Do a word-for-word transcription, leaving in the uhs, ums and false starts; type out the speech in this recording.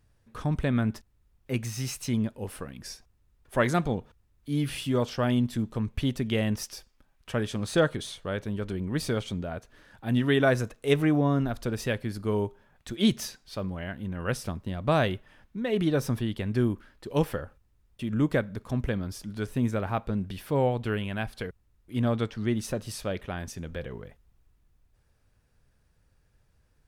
complement existing offerings. For example, if you are trying to compete against traditional circus, right, and you're doing research on that, and you realize that everyone after the circus go to eat somewhere in a restaurant nearby, maybe that's something you can do to offer. You look at the complements, the things that happened before, during, and after, in order to really satisfy clients in a better way.